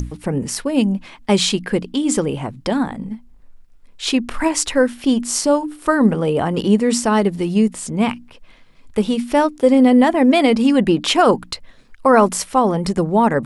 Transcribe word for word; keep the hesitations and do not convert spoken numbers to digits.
from the swing as she could easily have done. She pressed her feet so firmly on either side of the youth's neck that he felt that in another minute he would be choked, or else fall into the water